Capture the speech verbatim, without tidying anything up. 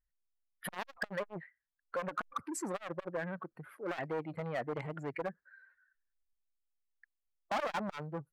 فهو كان إيه، كان كنت لسه صغير برضه، يعني أنا كنت في أولى إعدادي، تانية إعدادي، حاجة زي كده. آه يا عم عندهم.